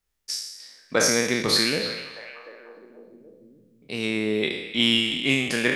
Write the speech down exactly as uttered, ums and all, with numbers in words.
Básicamente imposible. Eh, y y intenté